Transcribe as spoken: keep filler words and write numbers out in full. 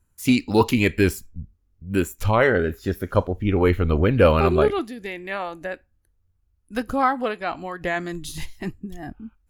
seat looking at this this tire that's just a couple feet away from the window, and well, I'm like, little do they know that the car would have got more damage than them.